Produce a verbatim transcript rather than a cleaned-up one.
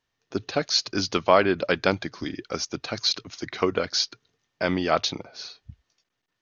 The text is divided identically as the text of the Codex Amiatinus.